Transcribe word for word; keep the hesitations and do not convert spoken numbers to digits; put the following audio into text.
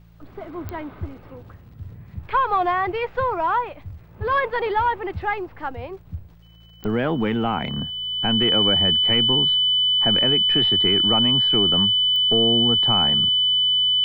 Upset with all Jane's silly talk. Come on, Andy, it's all right. The line's only live when a train's coming. The railway line and the overhead cables have electricity running through them all the time.